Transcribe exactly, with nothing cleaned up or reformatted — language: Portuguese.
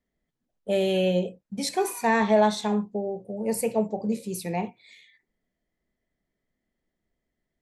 É, descansar, relaxar um pouco. Eu sei que é um pouco difícil, né?